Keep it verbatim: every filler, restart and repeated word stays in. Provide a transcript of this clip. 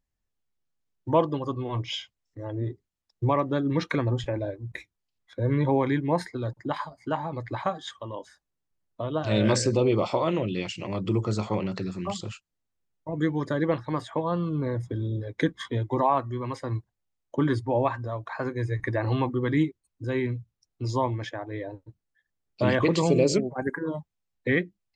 برضه ما تضمنش يعني. المرض ده المشكلة ملوش علاج، فاهمني؟ هو ليه المصل، لا اتلحق اتلحق، ما اتلحقش خلاص. فلا. يعني المصل ده بيبقى حقن ولا ايه؟ عشان هو ادوله كذا حقنة كده في آه، المستشفى. هو بيبقوا تقريبا خمس حقن في الكتف، جرعات بيبقى مثلا كل أسبوع واحدة أو حاجة زي كده يعني. هما بيبقى ليه زي نظام ماشي عليه يعني. في الكتف فياخدهم لازم؟ وبعد كده إيه؟